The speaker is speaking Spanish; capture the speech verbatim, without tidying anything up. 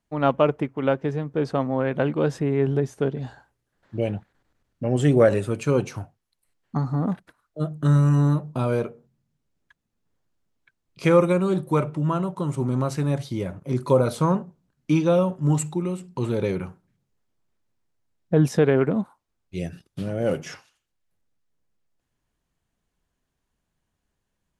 Una partícula que se empezó a mover, algo así es la historia. Bueno, vamos iguales, ocho ocho. Ajá. Ah, ah, a ver, ¿qué órgano del cuerpo humano consume más energía? ¿El corazón, hígado, músculos o cerebro? El cerebro. Bien, nueve ocho.